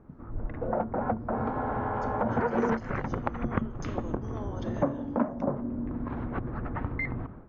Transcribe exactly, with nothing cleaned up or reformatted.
Amore.